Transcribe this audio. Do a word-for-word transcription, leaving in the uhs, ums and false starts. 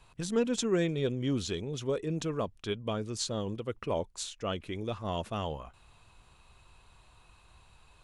His Mediterranean musings were interrupted by the sound of a clock striking the half hour.